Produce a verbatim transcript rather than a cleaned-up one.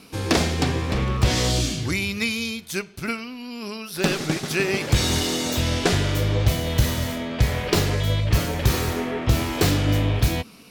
We need to blues every day.